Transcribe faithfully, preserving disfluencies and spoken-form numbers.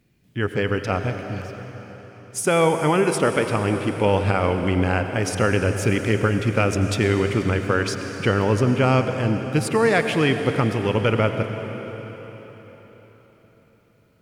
Your favorite topic? Yes. So I wanted to start by telling people how we met. I started at City Paper in two thousand two, which was my first journalism job, and this story actually becomes a little bit about the